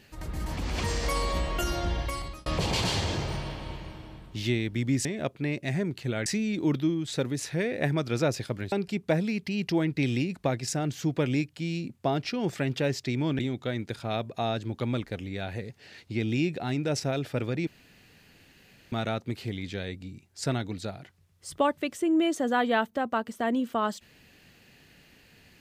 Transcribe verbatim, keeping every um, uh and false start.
ये बीबीसी ने अपने अहम खिलाड़ी सी उर्दू सर्विस है अहमद रजा से खबरें। पाकिस्तान की पहली T twenty league Pakistan super league की पांचों फ्रेंचाइज टीमों ने का इंतखाब आज मुकम्मल कर लिया है। ये लीग आइंदा साल फरवरी इमारात में खेली जाएगी। सना गुलजार। स्पॉट फिक्सिंग में सजा याफ्ता पाकिस्तानी फास्ट